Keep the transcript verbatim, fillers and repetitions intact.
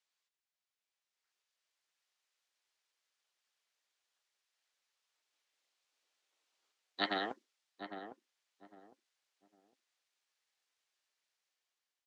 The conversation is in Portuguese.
Uhum, uhum, uhum, uhum.